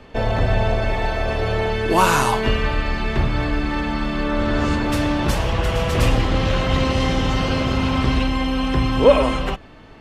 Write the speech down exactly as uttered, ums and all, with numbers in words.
Wow. Whoa.